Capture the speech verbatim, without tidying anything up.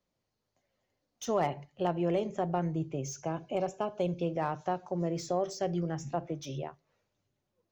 Cioè, la violenza banditesca era stata impiegata come risorsa di una strategia.